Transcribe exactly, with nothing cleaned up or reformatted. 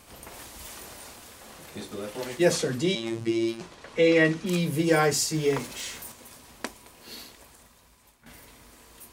Can you spell that for me? Yes, sir. D U B A N E V I C H.